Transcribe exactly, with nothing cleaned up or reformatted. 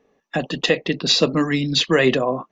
had detected the submarine's radar.